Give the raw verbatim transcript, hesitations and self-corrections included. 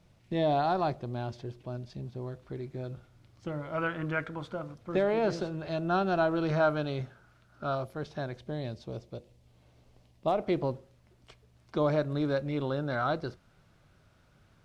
Yeah, I like the Masters blend. It seems to work pretty good. Is there other injectable stuff? There is, and, and none that I really have any uh, first-hand experience with. But a lot of people go ahead and leave that needle in there. I just